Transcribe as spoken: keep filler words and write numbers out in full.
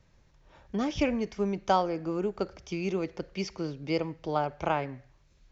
нахер мне твой металл я говорю как активировать подписку сберпрайм